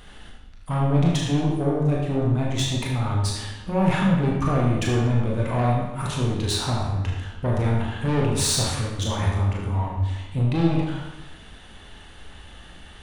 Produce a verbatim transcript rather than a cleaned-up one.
I am ready to do all that your Majesty commands, but I humbly pray you to remember that I am utterly disheartened by the unheard of sufferings I have undergone. Indeed,